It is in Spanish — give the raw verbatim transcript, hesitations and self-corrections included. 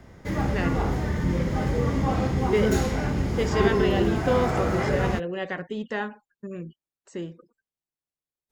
Claro. ¿Te, te llevan regalitos o te llevan alguna cartita? Mm, sí.